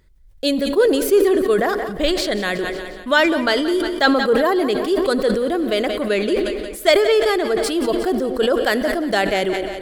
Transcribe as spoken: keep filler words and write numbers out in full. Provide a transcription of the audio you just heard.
ఇందుకు నిశీధుడు కూడా భేష్ అన్నాడు. వాళ్ళు మళ్ళీ తమ గుర్రాలనెక్కి కొంత దూరం వెనక్కు వెళ్ళి శరవేగాన వచ్చి ఒక్క దూకులో కందకం దాటారు.